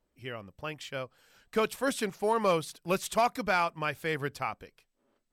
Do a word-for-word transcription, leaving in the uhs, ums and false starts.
here on the Plank Show. Coach, first and foremost, let's talk about my favorite topic.